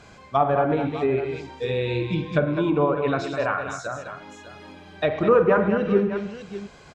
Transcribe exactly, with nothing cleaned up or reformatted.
va veramente eh, il cammino e la speranza. Ecco, noi abbiamo bisogno di